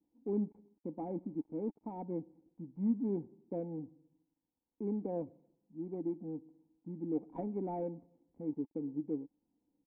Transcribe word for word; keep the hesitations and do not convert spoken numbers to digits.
und sobald ich die gefräst habe, die Dübel dann in der jeweiligen Dübelloch eingeleimt, kann ich das dann wieder